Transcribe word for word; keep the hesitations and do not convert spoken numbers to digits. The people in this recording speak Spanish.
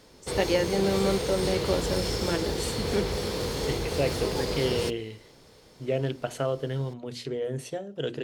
estaría haciendo un montón de cosas malas. Exacto, creo que ya en el pasado tenemos mucha evidencia, pero creo